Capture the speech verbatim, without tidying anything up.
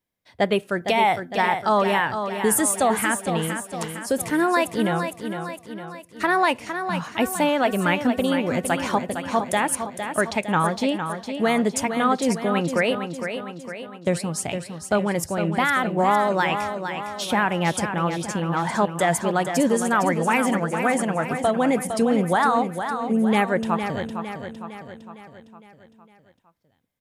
That they forget that, they forget, that oh yeah, oh yeah, this is still, oh, happening. Still happening. So it's kind of so like, you know, like, you know, like, you know, like, kind of like, kind of like, I say like in my company where it's like help, like help desk or technology. When the technology is going great, there's no say. But when it's going bad, we're all like shouting at technology team, our help desk. We're like, dude, this is not working. Why isn't it working? Why isn't it working? But when it's doing well, we never talk to them.